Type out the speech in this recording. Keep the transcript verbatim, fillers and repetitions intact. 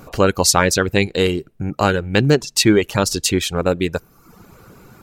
political science, everything, a an amendment to a constitution, whether that be the